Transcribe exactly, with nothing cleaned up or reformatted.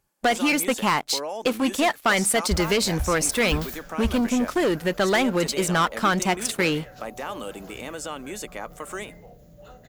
But here's the catch. If we can't find such a division for a string, we can conclude that the language is not context-free. By downloading the Amazon Music app for free.